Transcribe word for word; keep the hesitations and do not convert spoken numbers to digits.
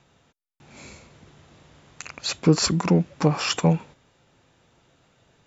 спецгруппа что